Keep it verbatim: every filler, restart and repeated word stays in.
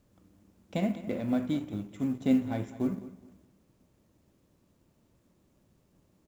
Can I take the M R T to Chung Cheng High School?